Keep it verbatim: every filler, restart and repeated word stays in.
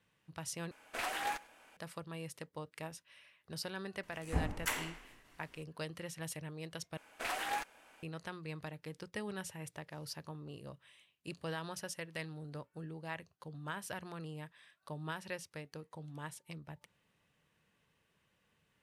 pasión esta forma y este podcast, no solamente para ayudarte a ti a que encuentres las herramientas para, sino también para que tú te unas a esta causa conmigo y podamos hacer del mundo un lugar con más armonía, con más respeto y con más empatía.